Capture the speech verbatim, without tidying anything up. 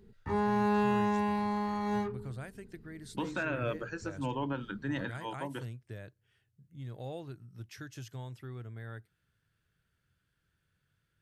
بص انا بحس في الموضوع ده الدنيا الموضوع بيخ... you know all the the church has gone through in America